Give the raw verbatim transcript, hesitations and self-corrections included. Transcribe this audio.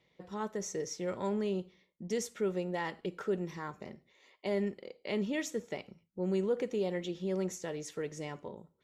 hypothesis, you're only disproving that it couldn't happen. And and here's the thing. When we look at the energy healing studies, for example,